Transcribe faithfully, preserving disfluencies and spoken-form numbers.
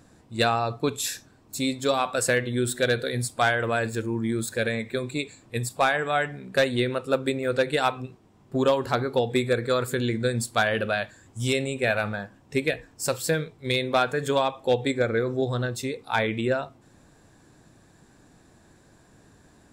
या कुछ चीज़ जो आप असेट यूज़ करें तो इंस्पायर्ड बाय ज़रूर यूज़ करें, क्योंकि इंस्पायर्ड वर्ड का ये मतलब भी नहीं होता कि आप पूरा उठा के कॉपी करके और फिर लिख दो इंस्पायर्ड बाय, ये नहीं कह रहा मैं, ठीक है। सबसे मेन बात है जो आप कॉपी कर रहे हो वो होना चाहिए आइडिया